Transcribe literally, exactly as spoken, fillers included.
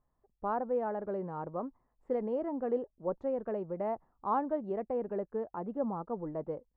பார்வையாளர்களின் ஆர்வம் சில நேரங்களில் ஒற்றையர்களை விட ஆண்கள் இரட்டையர்களுக்கு அதிகமாக உள்ளது.